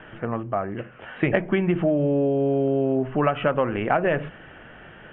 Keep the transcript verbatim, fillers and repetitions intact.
se non sbaglio, sì. E quindi fu, fu lasciato lì. Adesso